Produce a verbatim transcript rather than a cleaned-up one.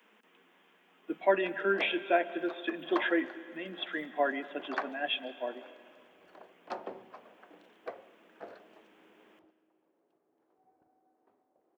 The party encouraged its activists to infiltrate mainstream parties such as the National Party.